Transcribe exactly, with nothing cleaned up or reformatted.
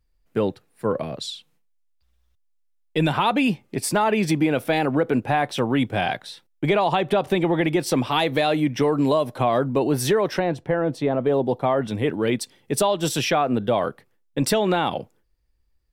built for us. In the hobby, it's not easy being a fan of ripping packs or repacks. We get all hyped up thinking we're going to get some high-value Jordan Love card, but with zero transparency on available cards and hit rates, it's all just a shot in the dark. Until now.